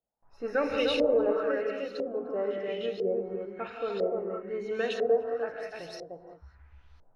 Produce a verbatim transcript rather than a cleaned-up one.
Ces impressions relèvent relativement au montage et deviennent, parfois même, des images abstraites.